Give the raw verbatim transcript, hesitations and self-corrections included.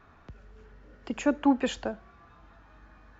ты че тупишь то